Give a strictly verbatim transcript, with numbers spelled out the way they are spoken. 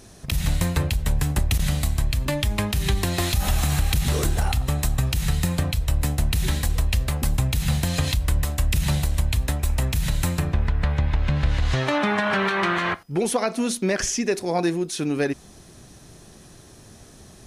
Bonsoir à tous, merci d'être au rendez-vous de ce nouvel épisode.